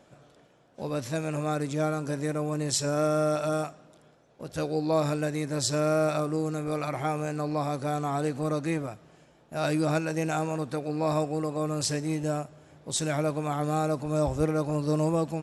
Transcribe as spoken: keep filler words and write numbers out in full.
وبث منهما رجالا كثيرا ونساء واتقوا الله الذي تساءلون به والأرحام إن الله كان عليكم رقيبا يا أيها الذين آمنوا اتقوا الله وقولوا قولا سديدا يصلح لكم أعمالكم ويغفر لكم ذنوبكم